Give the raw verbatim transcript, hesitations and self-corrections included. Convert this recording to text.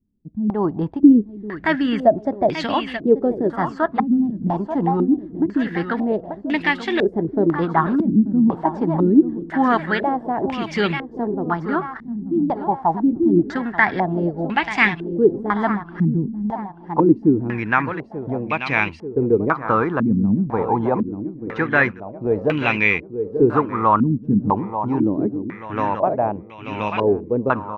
thay đổi để thích nghi. Thay vì dậm chân tại chỗ, nhiều cơ sở sản xuất đã nhanh bén chuyển hướng, bắt nhịp với công nghệ, nâng cao chất lượng sản phẩm để đón nhận những cơ hội phát triển mới, phù hợp với đa dạng thị trường trong và ngoài nước. Ghi nhận của phóng viên Thành Trung tại làng nghề gốm Bát Tràng, huyện Gia Lâm, Hà Nội. Có lịch sử hàng nghìn năm, nhưng Bát Tràng từng được nhắc tới là điểm nóng về ô nhiễm. Trước đây, người dân làng nghề sử dụng lò nung truyền thống như lò ếch, lò bát đàn, lò bầu, vân vân.